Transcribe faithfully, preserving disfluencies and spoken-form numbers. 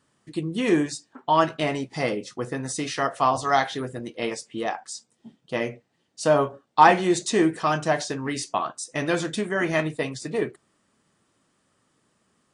you can use on any page within the C sharp files or actually within the A S P X. Okay, so I've used two, context and response, and those are two very handy things to do.